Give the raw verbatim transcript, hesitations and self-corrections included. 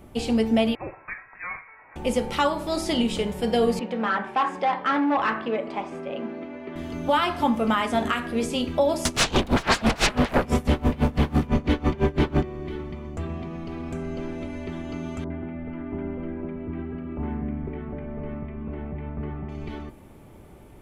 With Medi is a powerful solution for those who demand faster and more accurate testing. Why compromise on accuracy or